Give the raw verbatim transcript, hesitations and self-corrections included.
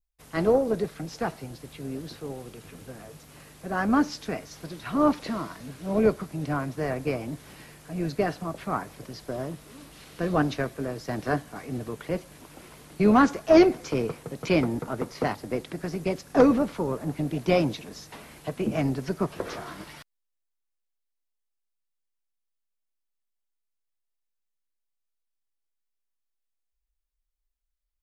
and all the different stuffings that you use for all the different birds. But I must stress that at half-time, all your cooking times there again, I use gas mark five for this bird, but one shelf below centre, in the booklet. You must empty the tin of its fat a bit because it gets over full and can be dangerous at the end of the cooking time.